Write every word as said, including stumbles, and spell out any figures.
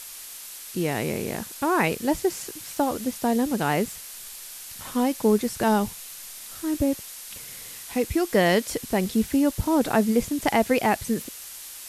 Yeah, yeah, yeah. All right, let's just start with this dilemma, guys. Hi, gorgeous girl. Hi, babe. Hope you're good. Thank you for your pod. I've listened to every ep since